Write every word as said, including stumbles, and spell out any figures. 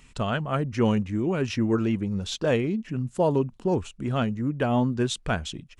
time I joined you as you were leaving the stage and followed close behind you down this passage.